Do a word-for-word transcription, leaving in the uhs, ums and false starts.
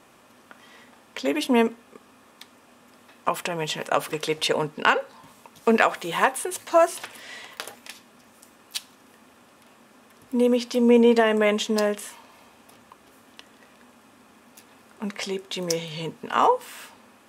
klebe ich mir auf drei Menschen jetzt aufgeklebt hier unten an. Und auch die Herzenspost nehme ich die Mini Dimensionals und klebe die mir hier hinten auf.